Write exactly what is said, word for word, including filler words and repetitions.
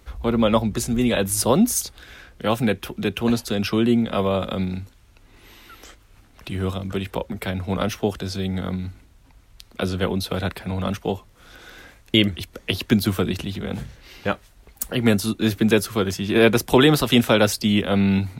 Heute mal noch ein bisschen weniger als sonst. Wir hoffen, der, der Ton ist zu entschuldigen, aber ähm, die Hörer haben, würde ich behaupten, keinen hohen Anspruch. Deswegen, ähm, also wer uns hört, hat keinen hohen Anspruch. Eben. Ich, ich bin zuversichtlich, Ben. Ja. Ich bin, ich bin sehr zuversichtlich. Das Problem ist auf jeden Fall, dass die, ähm,